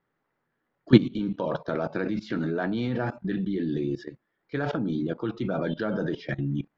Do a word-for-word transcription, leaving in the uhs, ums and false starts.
Qui importa la tradizione laniera del biellese, che la famiglia coltivava già da decenni.